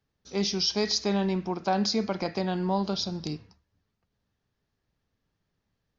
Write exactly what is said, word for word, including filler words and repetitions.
Eixos fets tenen importància perquè tenen molt de sentit.